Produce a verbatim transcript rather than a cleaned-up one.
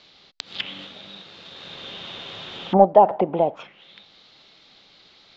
мудак ты блядь